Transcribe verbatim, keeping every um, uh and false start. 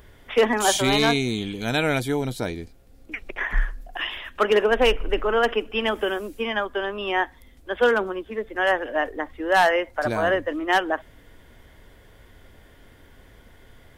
Más sí, o menos. Ganaron en la Ciudad de Buenos Aires. Porque lo que pasa es que de Córdoba es que tiene autonom- tienen autonomía, no solo los municipios, sino las, las, las ciudades, para claro. poder determinar las